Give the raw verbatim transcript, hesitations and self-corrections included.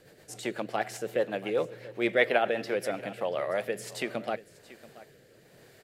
it's too complex to fit in a view, we break it out into its own controller. Or if it's too complex